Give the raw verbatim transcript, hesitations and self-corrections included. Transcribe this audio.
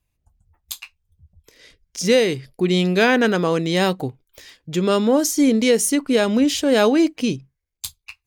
Je, kulingana na maoni yako, Jumamosi ndiye siku ya mwisho ya wiki?